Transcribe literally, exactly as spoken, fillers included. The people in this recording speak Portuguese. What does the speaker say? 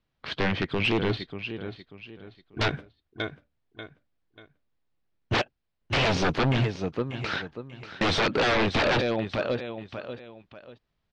Que os treinos ficam giras, ficam giras, ficam giras, ficam giras. Exatamente, exatamente, exatamente. Mas é um, é um, é um, é um,